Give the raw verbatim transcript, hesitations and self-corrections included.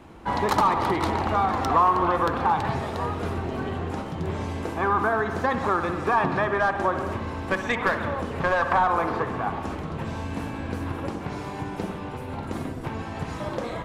Goodbye, Chief. Long River Taxi. They were very centered and zen. Maybe that was the secret to their paddling success.